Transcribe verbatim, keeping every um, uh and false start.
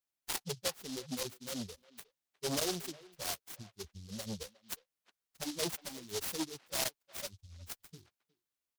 Possession of most number. The names of the tribes have given the number. Some most commonly a single tribe, sometimes two.